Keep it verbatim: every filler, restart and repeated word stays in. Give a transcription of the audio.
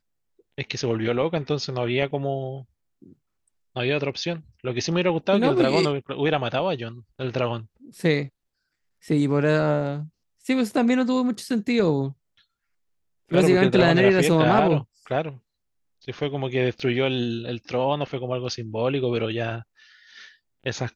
Es que se volvió loca, entonces no había como, no había otra opción. Lo que sí me hubiera gustado es que No, el pues, dragón eh, hubiera hubiera matado a Jon, el dragón. sí, sí, por ah, sí, pues también no tuvo mucho sentido, po. Claro, porque el Básicamente la dragón era Daenerys era fiel, su mamá, po. claro, claro. Sí fue como que destruyó el, el trono, fue como algo simbólico, pero ya esas